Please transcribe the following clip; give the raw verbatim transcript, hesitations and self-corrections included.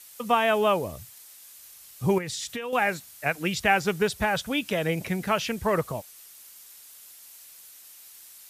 Vailoa, who is still, as at least as of this past weekend, in concussion protocol.